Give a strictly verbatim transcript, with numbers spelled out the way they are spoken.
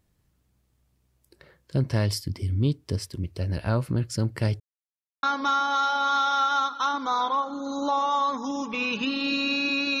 Dann teilst du dir mit, dass du mit deiner Aufmerksamkeit